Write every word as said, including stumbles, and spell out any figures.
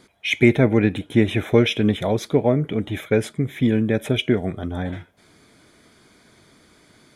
Später wurde die Kirche vollständig ausgeräumt und die Fresken fielen der Zerstörung anheim.